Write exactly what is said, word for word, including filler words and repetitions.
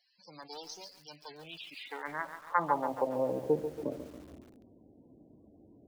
Una dose di antagonisci scena fondamentalmente